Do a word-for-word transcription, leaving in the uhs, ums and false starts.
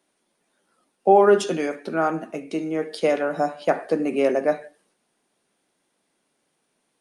Óráid an Uachtaráin ag dinnéar ceiliúrtha Sheachtain na Gaeilge.